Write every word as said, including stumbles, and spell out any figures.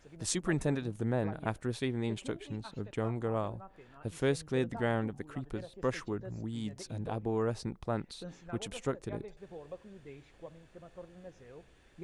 The superintendent of the men, after receiving the instructions of Joam Garral, had first cleared the ground of the creepers, brushwood, weeds, and arborescent plants which obstructed it.